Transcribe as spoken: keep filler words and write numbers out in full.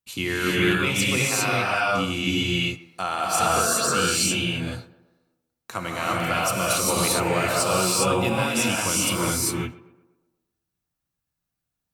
Here we basically have the uh, first scene coming up. That's most of what we have left. So in that sequence,